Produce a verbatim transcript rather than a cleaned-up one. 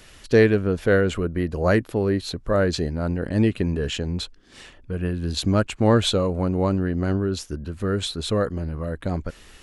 state of affairs would be delightfully surprising under any conditions, but it is much more so when one remembers the diverse assortment of our company.